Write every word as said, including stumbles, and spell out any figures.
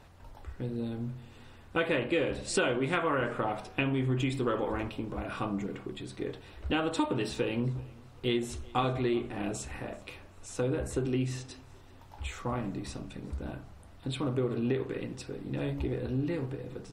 Prism. Okay, good. So we have our aircraft, and we've reduced the robot ranking by one hundred, which is good. Now the top of this thing is ugly as heck. So let's at least try and do something with that. I just want to build a little bit into it, you know, give it a little bit of a